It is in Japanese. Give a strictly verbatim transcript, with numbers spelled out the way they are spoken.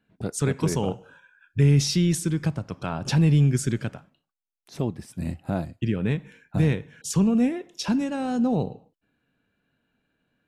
それこそ霊視する方とかチャネリングする方、そうですね、はい、いるよね、はい、でそのねチャネラーの